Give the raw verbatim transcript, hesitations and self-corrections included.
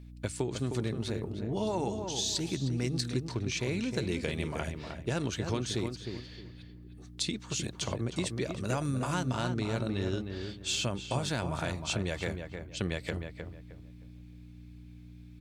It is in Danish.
at få sådan en fornemmelse af, wow, sikkert et menneskeligt potentiale, der ligger inde i mig. Jeg havde måske kun set ti procent toppen af isbjerget, men der er meget, meget mere dernede, som også er mig, som jeg kan, som jeg kan